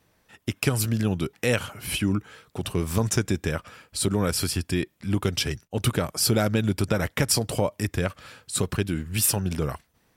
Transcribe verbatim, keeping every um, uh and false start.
et quinze millions de Air Fuel contre vingt-sept Ether selon la société Look On Chain. En tout cas, cela amène le total à quatre cent trois Ether, soit près de huit cent mille dollars.